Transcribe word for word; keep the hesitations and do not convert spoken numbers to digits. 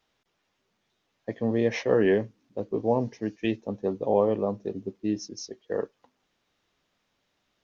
I can reassure you that we won't retreat until the oil until the peace is secured.